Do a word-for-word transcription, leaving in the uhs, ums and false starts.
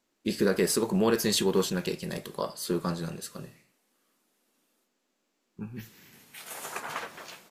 行くだけですごく猛烈に仕事をしなきゃいけないとか、そういう感じなんですかね。